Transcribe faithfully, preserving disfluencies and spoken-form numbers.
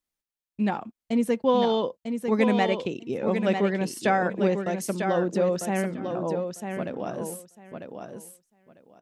no. And he's like, well, no. and he's like, we're well, gonna medicate you. We're gonna like, we're gonna start with like, like some low dose. I don't know what it was. What it was. What it was.